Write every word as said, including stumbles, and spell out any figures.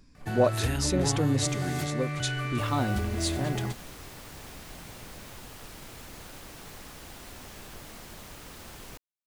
What sinister mysteries lurked behind this phantom?